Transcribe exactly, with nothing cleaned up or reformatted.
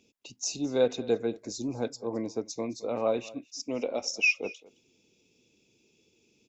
Die Zielwerte der Weltgesundheitsorganisation zu erreichen, ist nur der erste Schritt.